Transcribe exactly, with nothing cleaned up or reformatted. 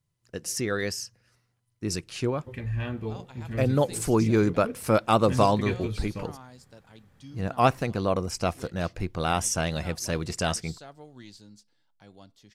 it's serious, there's a cure, can handle and not for you, but for other vulnerable people. You know, I think a lot of the stuff that now people are saying or have say, we're just asking. Several reasons I want to